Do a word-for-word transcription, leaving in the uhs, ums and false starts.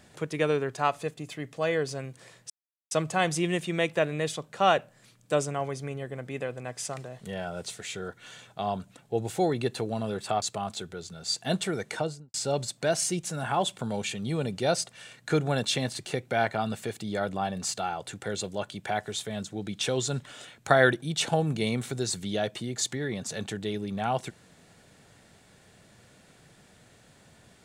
put together their top fifty-three players, and sometimes even if you make that initial cut, doesn't always mean you're going to be there the next Sunday. Yeah, that's for sure. Um, well, before we get to one other top sponsor business, enter the Cousin Subs Best Seats in the House promotion. You and a guest could win a chance to kick back on the fifty-yard line in style. Two pairs of lucky Packers fans will be chosen prior to each home game for this V I P experience. Enter daily now through